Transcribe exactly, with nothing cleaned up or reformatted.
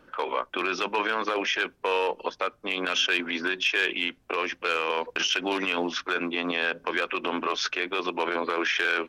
który zobowiązał się po ostatniej naszej wizycie i prośbę o szczególnie uwzględnienie powiatu dąbrowskiego, zobowiązał się